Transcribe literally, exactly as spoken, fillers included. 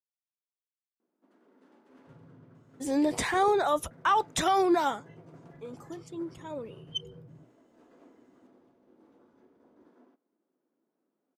It is in the town of Altona in Clinton County.